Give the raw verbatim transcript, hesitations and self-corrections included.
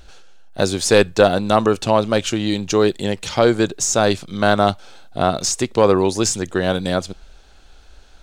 As we've said uh, a number of times, make sure you enjoy it in a COVID-safe manner. Uh, stick by the rules, listen to ground announcements.